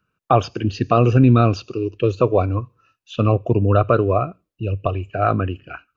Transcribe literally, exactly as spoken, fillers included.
Els principals animals productors de guano són el cormorà peruà i el pelicà americà.